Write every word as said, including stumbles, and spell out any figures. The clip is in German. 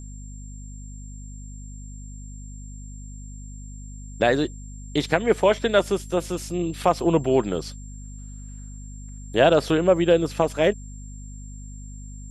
Also, ich kann mir vorstellen, dass es, dass es ein Fass ohne Boden ist. Ja, dass du immer wieder in das Fass rein